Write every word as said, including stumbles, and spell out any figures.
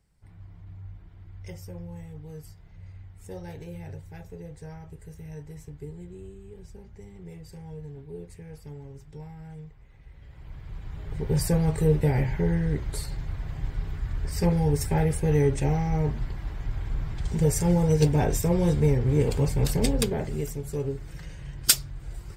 if someone was felt like they had to fight for their job because they had a disability or something, maybe someone was in a wheelchair, someone was blind, or someone could have got hurt, someone was fighting for their job, but someone is about, someone's being real, but someone's about to get some sort of